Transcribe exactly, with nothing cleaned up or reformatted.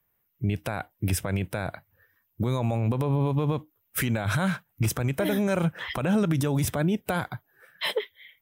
Nita, Gispanita. Gue ngomong beb beb beb beb Vina, hah? Gispanita denger. Padahal lebih jauh Gispanita.